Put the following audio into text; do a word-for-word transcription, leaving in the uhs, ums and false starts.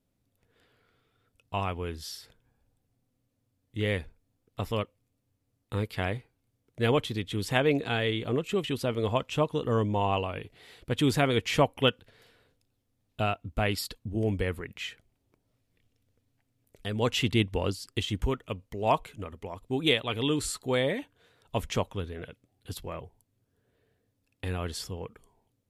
I was, yeah, I thought, okay. Now what she did, she was having a, I'm not sure if she was having a hot chocolate or a Milo, but she was having a chocolate uh, based warm beverage. And what she did was, is she put a block, not a block, well, yeah, like a little square of chocolate in it as well. And I just thought,